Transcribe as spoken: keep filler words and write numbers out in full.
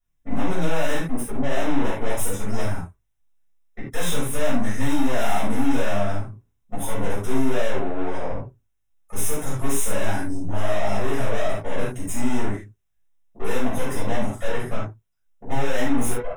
المهم ان انا لقيت مستخدمه قوي وراح سافر لها، اكتشف بقى ان هي عميله مخابراتيه وقصتها قصه يعني وعليها بقى حوارات كتير وهي مقاتله بقى محترفه وهو يعني